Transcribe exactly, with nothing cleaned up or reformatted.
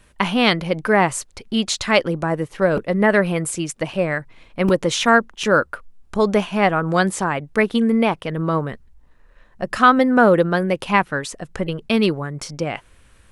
A hand had grasped each tightly by the throat, another hand seized the hair, and with a sharp jerk, pulled the head on one side, breaking the neck in a moment. A common mode among the Kaffirs of putting anyone to death.